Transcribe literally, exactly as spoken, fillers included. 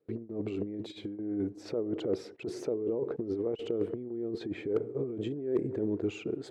powinno brzmieć cały czas, przez cały rok, zwłaszcza w miłującej się rodzinie i temu też